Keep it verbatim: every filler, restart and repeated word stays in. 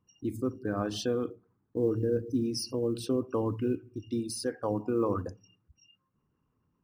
If a partial order is also total, it is a total order.